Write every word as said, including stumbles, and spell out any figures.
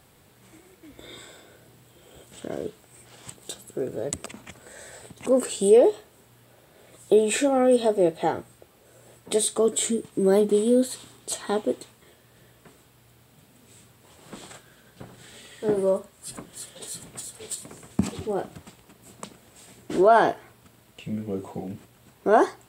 Sorry, that's pretty good. Go over here, and you should already have your account. Just go to my videos, tap it. There we go. What? What? Can you like home? What?